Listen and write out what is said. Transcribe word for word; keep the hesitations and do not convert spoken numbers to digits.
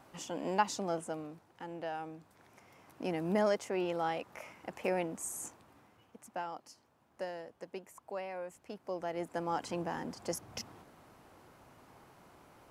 Nationalism and, um, you know, military-like appearance. It's about the, the big square of people that is the marching band, just